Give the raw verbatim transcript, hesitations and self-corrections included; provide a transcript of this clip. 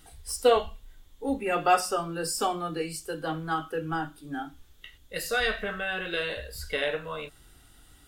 Stop! Ubia son le sono de iste damnate machina. E sai a premere le schermo in